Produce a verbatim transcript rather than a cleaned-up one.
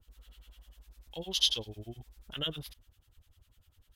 Also, another